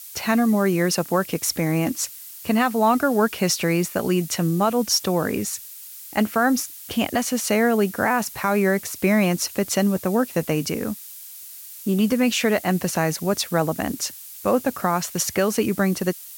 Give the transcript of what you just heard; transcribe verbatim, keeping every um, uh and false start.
ten or more years of work experience can have longer work histories that lead to muddled stories, and firms can't necessarily grasp how your experience fits in with the work that they do. You need to make sure to emphasize what's relevant, both across the skills that you bring to the